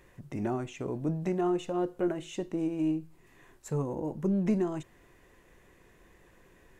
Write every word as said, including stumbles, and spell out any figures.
बुद्धिनाशो बुद्धिनाशात् प्रणश्यति. So बुद्धिनाश